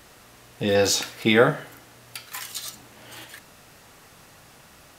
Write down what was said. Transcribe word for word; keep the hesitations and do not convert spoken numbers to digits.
is here.